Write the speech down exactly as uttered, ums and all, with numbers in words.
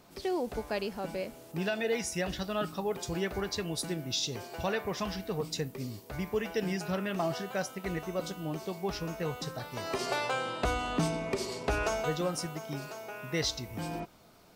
উপকারী হবে। নিলামের এই সিয়াম সাধনার খবর ছড়িয়ে পড়েছে মুসলিম বিশ্বে, ফলে প্রশংসিত হচ্ছেন তিনি। বিপরীতে নিজ ধর্মের মানুষের কাছ থেকে নেতিবাচক মন্তব্য শুনতে হচ্ছে তাকে। রেজওয়ান সিদ্দিকী, দেশ টিভি।